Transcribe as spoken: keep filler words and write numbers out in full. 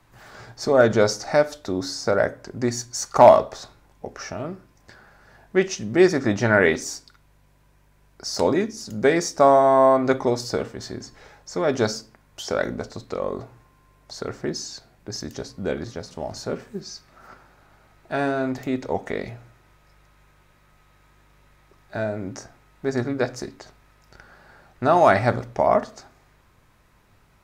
So I just have to select this sculpt option, which basically generates solids based on the closed surfaces. So I just select the total surface. This is just, there is just one surface, and hit OK. And basically that's it. Now I have a part